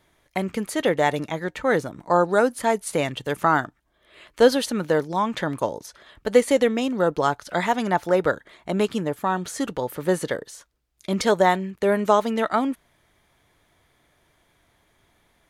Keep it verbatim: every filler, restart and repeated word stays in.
and considered adding agritourism or a roadside stand to their farm. Those are some of their long-term goals, but they say their main roadblocks are having enough labor and making their farm suitable for visitors. Until then, they're involving their own